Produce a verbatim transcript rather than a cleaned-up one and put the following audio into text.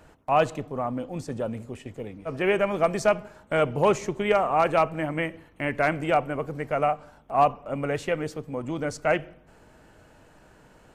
आज के प्रोग्राम में उनसे जानने की कोशिश करेंगे। अब जावेद अहमद गांधी साहब, बहुत शुक्रिया, आज आपने हमें टाइम दिया, आपने वक्त निकाला। आप मलेशिया में इस वक्त मौजूद हैं, स्काइप